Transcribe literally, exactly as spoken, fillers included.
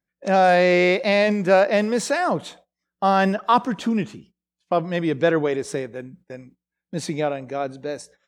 uh, and uh, and miss out on opportunity. Probably maybe a better way to say it than, than missing out on God's best.